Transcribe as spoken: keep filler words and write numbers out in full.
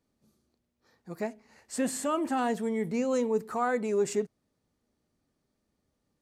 Okay? So sometimes when you're dealing with car dealerships,